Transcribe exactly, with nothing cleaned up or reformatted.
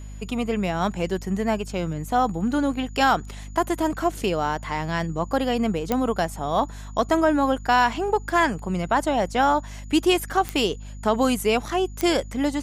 느낌이 들면 배도 든든하게 채우면서 몸도 녹일 겸 따뜻한 커피와 다양한 먹거리가 있는 매점으로 가서 어떤 걸 먹을까 행복한 고민에 빠져야죠. 비티에스 커피, 더보이즈의 화이트 들려주세요.